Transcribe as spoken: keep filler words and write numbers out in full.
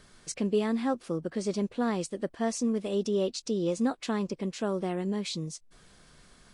This can be unhelpful because it implies that the person with A D H D is not trying to control their emotions.